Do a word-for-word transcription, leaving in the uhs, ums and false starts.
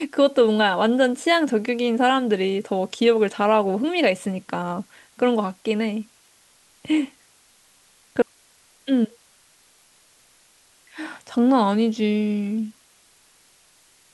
그것도 뭔가 완전 취향 저격인 사람들이 더 기억을 잘하고 흥미가 있으니까 그런 것 같긴 해. 그, 응, 장난 아니지.